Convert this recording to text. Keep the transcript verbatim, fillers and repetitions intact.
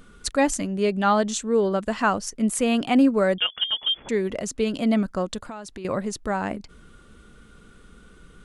transgressing the acknowledged rule of the house in saying any word construed as being inimical to Crosby or his bride.